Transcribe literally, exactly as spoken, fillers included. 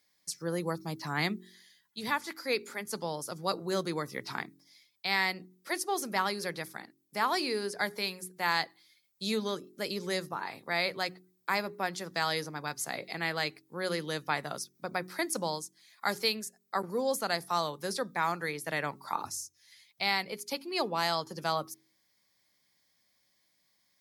it's really worth my time. You have to create principles of what will be worth your time. And principles and values are different. Values are things that you li- that you live by, right? Like I have a bunch of values on my website and I like really live by those. But my principles are things, are rules that I follow. Those are boundaries that I don't cross. And it's taken me a while to develop